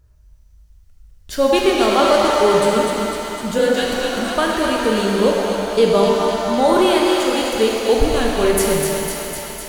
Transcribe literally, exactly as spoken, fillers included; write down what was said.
ছবিতে নবাগত অর্জুন, জয়জিৎ রূপান্তরিত লিঙ্গ এবং মৌরিয়ানি চরিত্রে অভিনয় করেছেন।